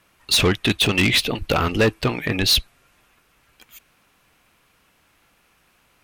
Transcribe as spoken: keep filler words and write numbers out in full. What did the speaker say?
sollte zunächst unter Anleitung eines